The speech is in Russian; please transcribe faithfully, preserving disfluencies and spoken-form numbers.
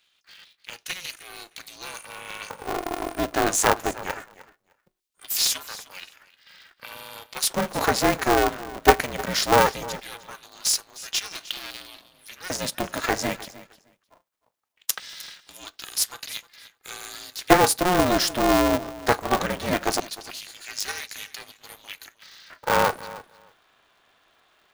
А ты э, поняла, э, это западня. Все нормально. Э, поскольку хозяйка так и не пришла и тебя обманула с самого начала, то вина здесь только хозяйки. Вот, смотри, э, тебя расстроило, что так много людей оказались плохими хозяйкой, и это вот